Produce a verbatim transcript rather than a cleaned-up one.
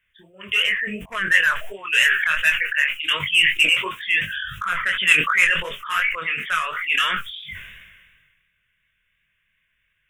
umuntu esimkhonze kakhulu as South Africa. You know, he's been able to carve such an incredible path for himself, you know.